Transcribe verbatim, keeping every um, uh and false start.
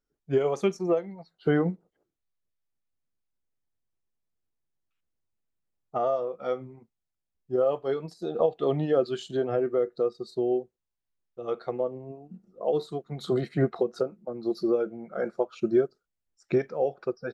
Ja, was sollst du sagen? Entschuldigung. Ah, ähm, ja, bei uns auf der Uni, also ich studiere in Heidelberg, da ist es so, da kann man aussuchen, zu wie viel Prozent man sozusagen einfach studiert. Es geht auch tatsächlich.